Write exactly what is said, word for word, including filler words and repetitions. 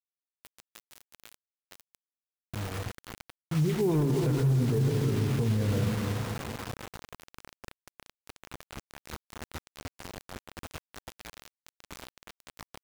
미국 같은 데를 보면은